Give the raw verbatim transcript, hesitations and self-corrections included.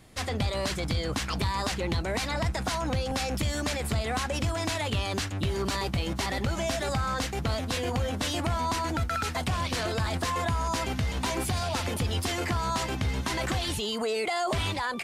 Nothing better to do. I dial up your number and I let the phone ring. Then two minutes later I'll be doing it again. You might think that I'd move it along, but you would be wrong. I've got no life at all, and so I'll continue to call. I'm a crazy weirdo and I'm